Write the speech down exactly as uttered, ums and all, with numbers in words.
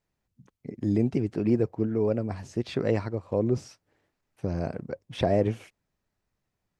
اللي انت بتقوليه ده كله وانا ما حسيتش باي حاجه خالص، فمش عارف.